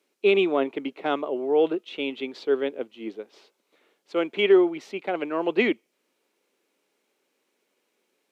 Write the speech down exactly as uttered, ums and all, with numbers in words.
anyone can become a world-changing servant of Jesus. So in Peter, we see kind of a normal dude.